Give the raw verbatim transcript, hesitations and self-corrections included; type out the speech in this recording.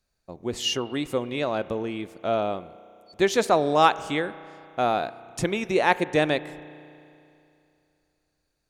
with Sharif O'Neal, I believe. Um, there's just a lot here. Uh, to me, the academic